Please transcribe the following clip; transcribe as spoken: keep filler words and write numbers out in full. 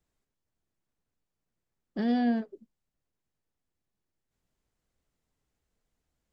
อืม